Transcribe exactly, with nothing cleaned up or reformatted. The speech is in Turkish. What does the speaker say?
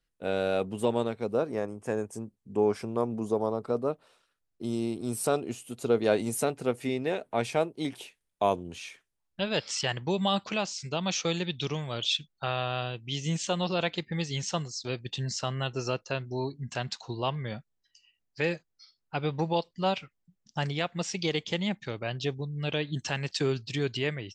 Ee, bu zamana kadar, yani internetin doğuşundan bu zamana kadar e, insan üstü trafik, yani insan trafiğini aşan ilk almış. Evet yani bu makul aslında ama şöyle bir durum var. Şi- aa, Biz insan olarak hepimiz insanız ve bütün insanlar da zaten bu interneti kullanmıyor. Ve abi bu botlar hani yapması gerekeni yapıyor. Bence bunlara interneti öldürüyor diyemeyiz.